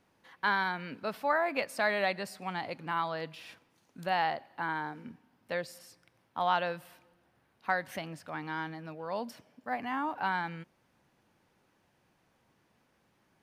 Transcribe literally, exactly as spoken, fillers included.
Um, before I get started, I just want to acknowledge that um, there's a lot of hard things going on in the world right now. Um,